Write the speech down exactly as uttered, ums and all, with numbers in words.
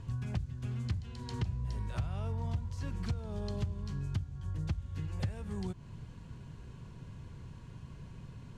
And I want to go everywhere.